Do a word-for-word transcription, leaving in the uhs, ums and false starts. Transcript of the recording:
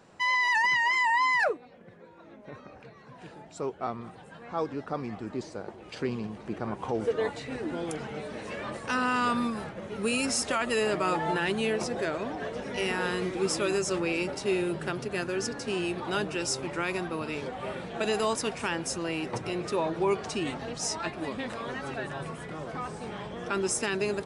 So, um, how do you come into this uh, training, become a coach? So there are two. Um, we started it about nine years ago, and we saw it as a way to come together as a team, not just for dragon boating, but it also translates into our work teams at work. Understanding the